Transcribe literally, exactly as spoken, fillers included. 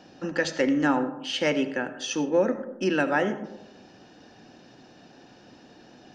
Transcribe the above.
amb Castellnou, Xèrica, Sogorb i la Vall d'Ebo.